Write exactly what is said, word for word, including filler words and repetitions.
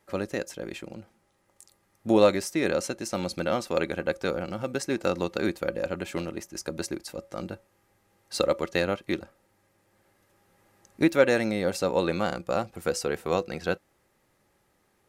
kvalitetsrevision. Bolagets styrelse tillsammans med de ansvariga redaktörerna har beslutat att låta utvärdera det journalistiska beslutsfattande. Så rapporterar Yle. Utvärderingen görs av Olli Mäenpää, professor i förvaltningsrätt,